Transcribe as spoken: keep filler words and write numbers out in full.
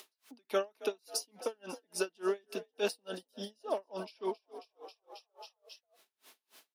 The characters' simple and exaggerated personalities are on show.